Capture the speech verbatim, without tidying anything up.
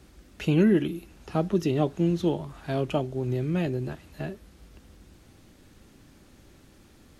平日里，他不仅要工作，还要照顾年迈的奶奶。